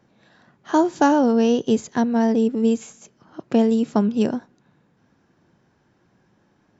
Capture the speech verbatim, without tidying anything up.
how far away is Amaryllis Ville from here